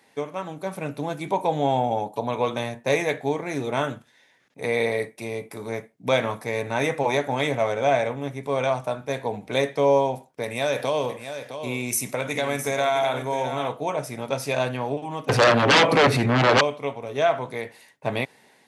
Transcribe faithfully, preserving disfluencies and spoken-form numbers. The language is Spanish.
Jordan nunca enfrentó un equipo como, como el Golden State de Curry y Durant, eh, que, que, bueno, que nadie podía con ellos, la verdad. Era un equipo, ¿verdad?, bastante completo, tenía de todo. Y si prácticamente era algo, una locura, si no te hacía daño uno, te hacía daño el otro, y si no era el otro, por allá, porque también